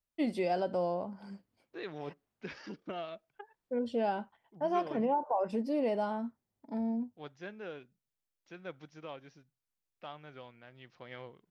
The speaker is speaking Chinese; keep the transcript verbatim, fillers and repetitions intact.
拒绝了都。对我，是不是？那不是我，他肯定要保持距离的啊。嗯。我真的真的不知道，就是当那种男女朋友